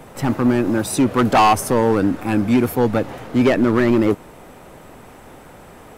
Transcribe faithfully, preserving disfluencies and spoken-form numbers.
temperament and they're super docile and, and beautiful, but you get in the ring and they